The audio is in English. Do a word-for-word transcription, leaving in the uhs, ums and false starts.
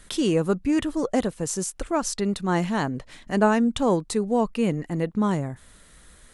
key of a beautiful edifice is thrust into my hand, and I'm told to walk in and admire.